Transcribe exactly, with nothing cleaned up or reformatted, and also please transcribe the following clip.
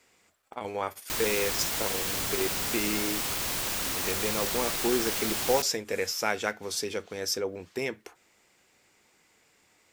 a uma festa, a um bebê, entendendo? Alguma coisa que ele possa interessar, já que você já conhece ele há algum tempo.